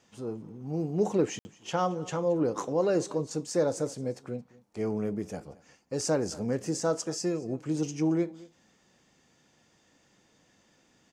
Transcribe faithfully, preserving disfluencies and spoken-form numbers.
მუხლებში ჩამოვლია ყველა ეს კონცეფცია, რასაც მე თქვენ გეუბნებით ახლა. ეს არის ღმერთის საწყისი, უფლის რჯული.